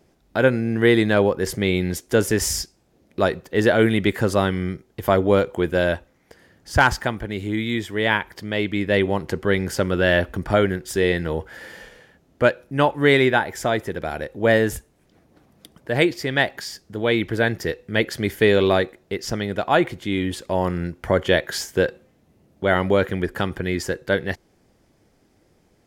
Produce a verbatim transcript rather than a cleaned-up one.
I don't really know what this means. Does this, like, is it only because I'm, if I work with a SaaS company who use React, maybe they want to bring some of their components in, or, but not really that excited about it. Whereas the H T M X, the way you present it, makes me feel like it's something that I could use on projects that where I'm working with companies that don't necessarily